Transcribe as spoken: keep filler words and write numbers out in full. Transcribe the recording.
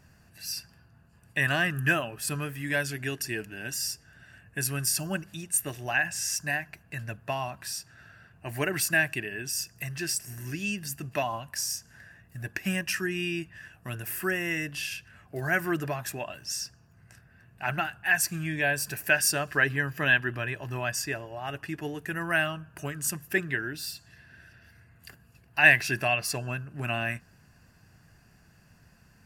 and I know some of you guys are guilty of this, is when someone eats the last snack in the box of whatever snack it is and just leaves the box in the pantry or in the fridge or wherever the box was. I'm not asking you guys to fess up right here in front of everybody, although I see a lot of people looking around, pointing some fingers. I actually thought of someone when I